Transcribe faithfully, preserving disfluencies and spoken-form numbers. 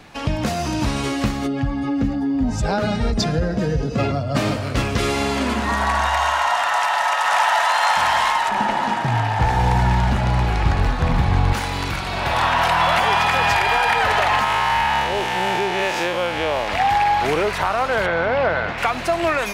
사랑의 제발 노래 잘하네. 깜짝 놀랐네.